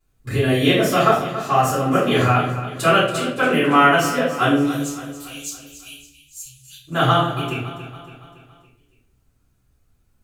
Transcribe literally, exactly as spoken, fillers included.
अभिनयेन सह हासनवर्यः चलच्चित्रनिर्माणस्य अन्यः इति